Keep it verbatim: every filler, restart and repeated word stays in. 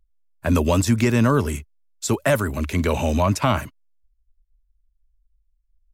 and the ones who get in early so everyone can go home on time.